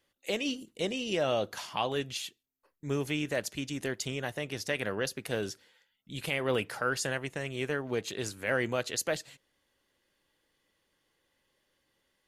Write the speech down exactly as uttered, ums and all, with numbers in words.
Any any uh, college movie that's P G thirteen, I think, is taking a risk because you can't really curse and everything either, which is very much, especially